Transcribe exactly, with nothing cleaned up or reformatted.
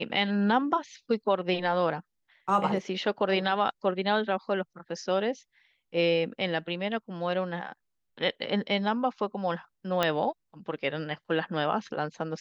En ambas fui coordinadora, Ah, es vale. decir, yo coordinaba, coordinaba el trabajo de los profesores. Eh, en la primera, como era una, e- en, en ambas fue como las- nuevo, porque eran escuelas nuevas, lanzándose